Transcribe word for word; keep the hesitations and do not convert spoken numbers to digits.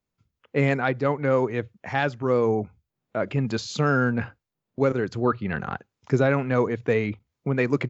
And I don't know if Hasbro uh, can discern whether it's working or not, because I don't know if they, when they look at